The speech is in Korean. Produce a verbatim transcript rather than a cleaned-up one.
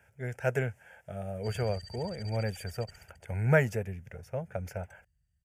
다들 오셔갖고 응원해 주셔서 정말 이 자리를 빌어서 감사